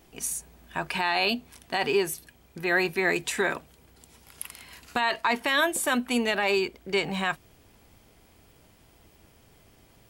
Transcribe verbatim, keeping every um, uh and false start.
Okay, that is very, very true. But I found something that I didn't have.